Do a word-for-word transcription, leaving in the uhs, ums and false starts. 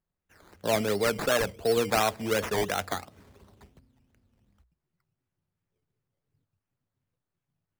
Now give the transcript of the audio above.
or on their website at polar golf U S A dot com.